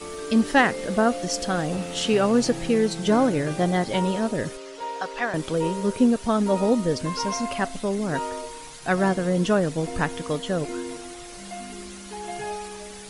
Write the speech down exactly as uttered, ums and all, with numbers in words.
In fact, about this time, she always appears jollier than at any other, apparently looking upon the whole business as a capital lark, a rather enjoyable practical joke.